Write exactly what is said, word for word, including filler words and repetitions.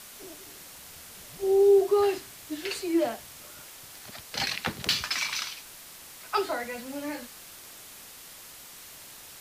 Oh, guys, did you see that? I'm sorry, guys. I'm gonna have